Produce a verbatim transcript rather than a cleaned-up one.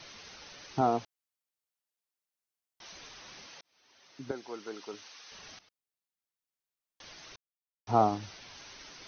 हाँ, बिल्कुल, बिल्कुल। हाँ।